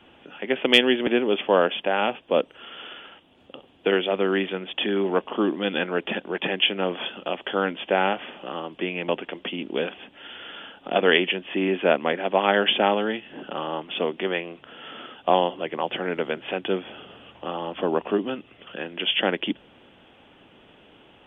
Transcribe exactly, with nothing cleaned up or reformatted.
I guess the main reason we did it was for our staff, but there's other reasons too, recruitment and ret- retention of, of current staff, um, being able to compete with other agencies that might have a higher salary. Um, so giving uh, like an alternative incentive uh, for recruitment and just trying to keep